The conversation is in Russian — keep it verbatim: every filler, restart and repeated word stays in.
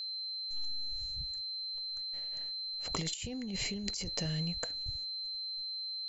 включи мне фильм титаник